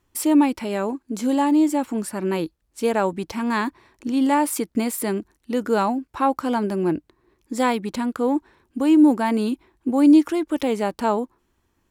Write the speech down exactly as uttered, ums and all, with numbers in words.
से मायथाइयाव झुलानि जाफुंसारनाय, जेराव बिथाङा लीला चिटनेसजों लोगोआव फाव खालामदोंमोन, जाय बिथांखौ बै मुगानि बयनिख्रुइ फोथायजाथाव